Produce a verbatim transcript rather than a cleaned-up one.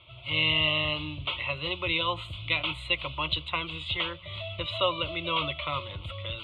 And has anybody else gotten sick a bunch of times this year? If so, let me know in the comments, because